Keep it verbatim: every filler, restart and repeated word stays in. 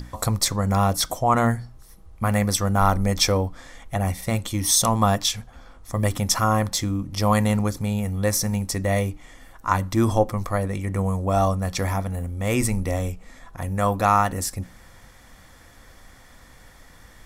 Welcome to Renaud's Corner. My name is Renaud Mitchell, and I thank you so much for making time to join in with me and listening today. I do hope and pray that you're doing well and that you're having an amazing day. I know God is con-